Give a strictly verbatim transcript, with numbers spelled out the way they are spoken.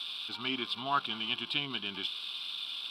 has made its mark in the entertainment industry.